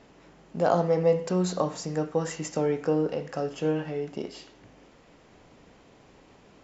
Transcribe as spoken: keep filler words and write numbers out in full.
they are mementos of Singapore's historical and cultural heritage